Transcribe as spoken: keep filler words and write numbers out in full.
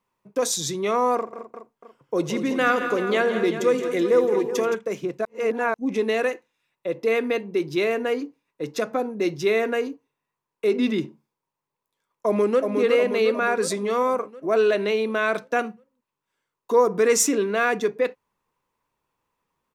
Santos Junior o jibina ko nyalde joyi e lewru colta hitande ujunere e temedde jeenayi e capanɗe jeenayi e ɗiɗi. Omo noddire Neymar Junior walla Neymar tan ko Brazil naajo pet